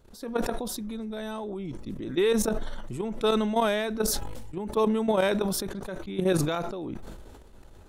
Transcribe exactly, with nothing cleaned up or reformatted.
você vai estar conseguindo ganhar o item, beleza? Juntando moedas, juntou mil moedas, você clica aqui e resgata o item.